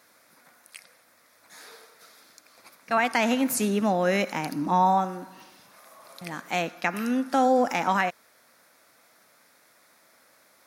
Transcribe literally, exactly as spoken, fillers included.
各位弟兄姊妹，誒午安。係啦，誒咁都誒，我係